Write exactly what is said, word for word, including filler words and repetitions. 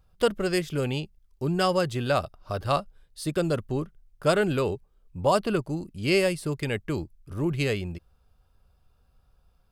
ఉత్తరప్రదేశ్ లోని ఉన్నావా జిల్లా హధా, సికందర్పూర్, కరన్ లో బాతులకు ఎఐ సోకినట్టు రూఢి అయింది.